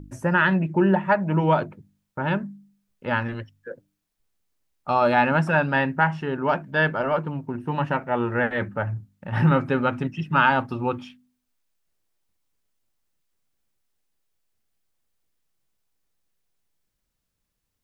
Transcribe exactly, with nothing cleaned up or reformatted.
بس انا عندي كل حد له وقته، فاهم؟ يعني مش اه يعني مثلا ما ينفعش الوقت ده يبقى الوقت ام كلثوم اشغل راب، فاهم؟ يعني ما بتبقى بتمشيش معايا، ما بتظبطش.